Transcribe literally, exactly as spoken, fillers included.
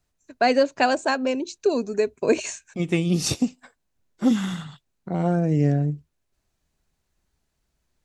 Mas eu ficava sabendo de tudo depois. Entendi. Ai, ai.